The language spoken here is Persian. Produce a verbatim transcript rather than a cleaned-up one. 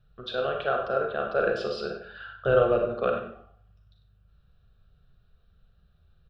همچنان کمتر و کمتر احساس قرابت میکنیم.